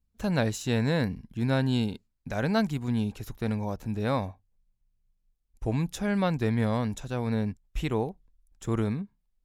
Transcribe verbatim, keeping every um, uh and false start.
핫한 날씨에는 유난히 나른한 기분이 계속되는 것 같은데요. 봄철만 되면 찾아오는 피로, 졸음,